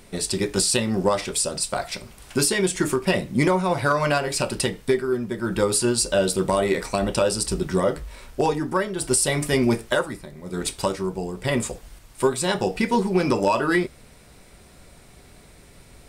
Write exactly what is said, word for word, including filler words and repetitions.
is to get the same rush of satisfaction. The same is true for pain. You know how heroin addicts have to take bigger and bigger doses as their body acclimatizes to the drug? Well, your brain does the same thing with everything, whether it's pleasurable or painful. For example, people who win the lottery